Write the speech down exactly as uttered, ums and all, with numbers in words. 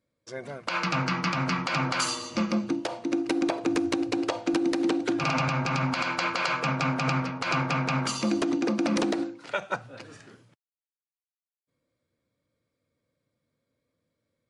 Same time.